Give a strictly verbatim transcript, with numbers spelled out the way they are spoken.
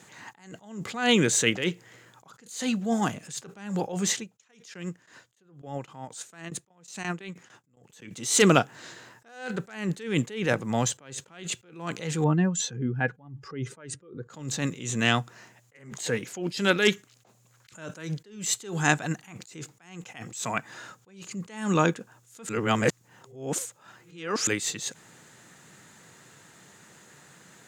And on playing the C D, I could see why, as the band were obviously catering to the Wild Hearts fans by sounding not too dissimilar. Uh, the band do indeed have a MySpace page, but like everyone else who had one pre-Facebook, the content is now empty. Fortunately, uh, they do still have an active Bandcamp site where you can download for free or hear releases.